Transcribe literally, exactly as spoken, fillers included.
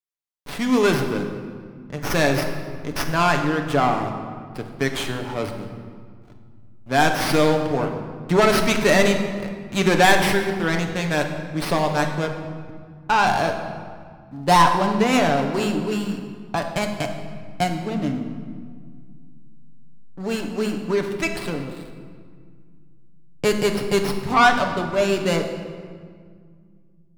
to Elizabeth and says, it's not your job to fix your husband. That's so important. Do you want to speak to any, either that truth or anything that we saw in that clip? Uh, that one there, we, we, uh, and, and, and women, we, we, we're fixers. It, it's, it's part of the way that